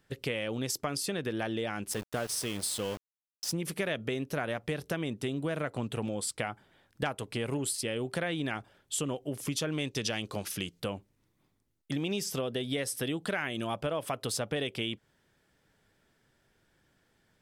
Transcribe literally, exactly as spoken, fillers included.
perché un'espansione dell'alleanza in tal senso significherebbe entrare apertamente in guerra contro Mosca, dato che Russia e Ucraina sono ufficialmente già in conflitto. Il ministro degli esteri ucraino ha però fatto sapere che i